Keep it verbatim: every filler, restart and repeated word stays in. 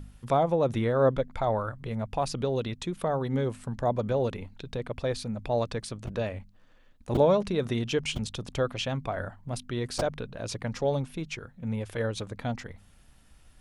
Revival of the Arabic power being a possibility too far removed from probability to take a place in the politics of the day, the loyalty of the Egyptians to the Turkish Empire must be accepted as a controlling feature in the affairs of the country.